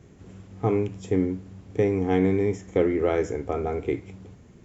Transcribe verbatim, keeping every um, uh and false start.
Hum Chim Peng Hainanese Curry Rice and Pandan Cake